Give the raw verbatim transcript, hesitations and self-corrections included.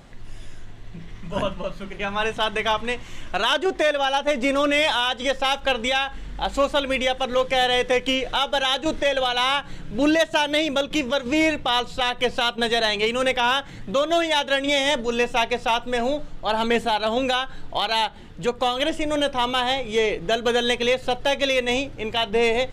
बहुत बहुत शुक्रिया। हमारे साथ देखा आपने राजू तेलवाला थे, जिन्होंने आज ये साफ कर दिया। सोशल मीडिया पर लोग कह रहे थे कि अब राजू तेलवाला बुल्ले शाह नहीं बल्कि वीरपाल शाह के साथ नजर आएंगे। इन्होंने कहा दोनों ही आदरणीय हैं, बुल्ले शाह के साथ में हूं और हमेशा रहूंगा। और जो कांग्रेस इन्होंने थामा है ये दल बदलने के लिए, सत्ता के लिए नहीं, इनका ध्येय है